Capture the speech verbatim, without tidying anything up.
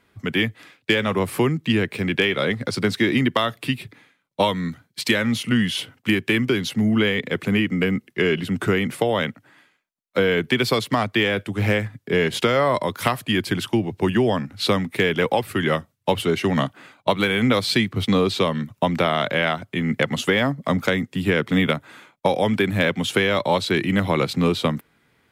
med det, det er, når du har fundet de her kandidater, ikke? Altså, den skal egentlig bare kigge, om stjernens lys bliver dæmpet en smule af, at planeten den øh, ligesom kører ind foran. Øh, det, der så er smart, det er, at du kan have øh, større og kraftigere teleskoper på jorden, som kan lave opfølgerobservationer, og blandt andet også se på sådan noget som, om der er en atmosfære omkring de her planeter, og om den her atmosfære også indeholder sådan noget som